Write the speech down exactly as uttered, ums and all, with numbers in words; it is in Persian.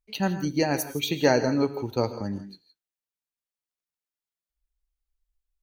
کم دیگه از پشت گردن رو کوتاه کنید.